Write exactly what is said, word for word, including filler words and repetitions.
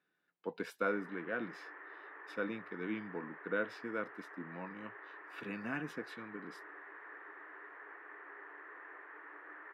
potestades legales. Es alguien que debe involucrarse, dar testimonio, frenar esa acción del Estado.